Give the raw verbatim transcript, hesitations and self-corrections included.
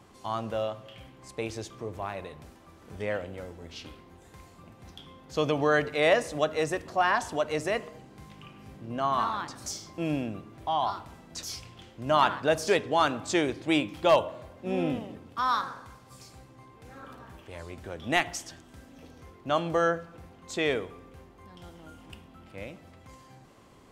on the spaces provided there on your worksheet. So the word is, what is it, class? What is it? Not. Mm, ought. Not. Not. Let's do it. One, two, three, go. Mm, ought. Very good. Next. Number two. No, no, no. Okay.